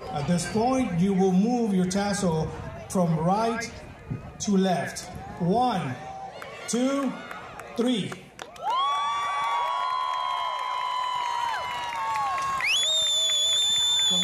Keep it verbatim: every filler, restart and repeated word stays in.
At this point, you will move your tassel from right to left. One, two, three.